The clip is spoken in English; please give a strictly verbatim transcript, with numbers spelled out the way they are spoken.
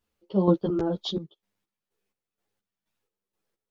told the merchant.